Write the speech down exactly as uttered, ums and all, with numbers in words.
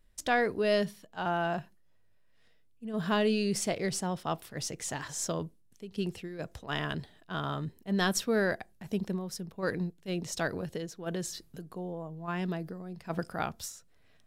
Start with, uh, you know, how do you set yourself up for success? So thinking through a plan. Um, and that's where I think the most important thing to start with is, what is the goal and why am I growing cover crops?